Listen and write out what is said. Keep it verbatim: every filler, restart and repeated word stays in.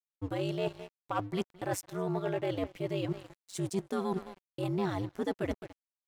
മുംബൈയിലെ public rest റൂമുകളുടെ ലഭ്യതയും ശുചിത്വവും എന്നെ അത്ഭുതപ്പെടുത്തി.